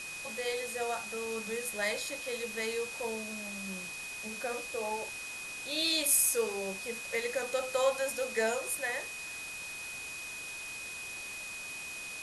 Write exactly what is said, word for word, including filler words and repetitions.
O deles, eu, do, do Slash, que ele veio com um cantor. Isso! Que ele cantou todas do Guns, né?